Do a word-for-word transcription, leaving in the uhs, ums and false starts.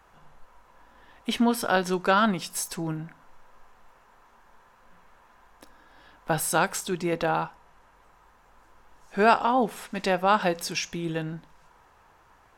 Ich muss also gar nichts tun. Was sagst du dir da? Hör auf, mit der Wahrheit zu spielen.